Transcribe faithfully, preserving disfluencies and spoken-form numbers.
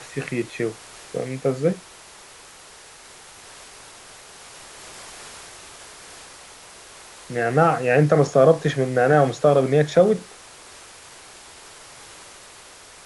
السيخ يتشوي. فاهم انت ازاي؟ نعناع؟ يعني انت ما استغربتش من النعناع ومستغرب ان هي اتشوت؟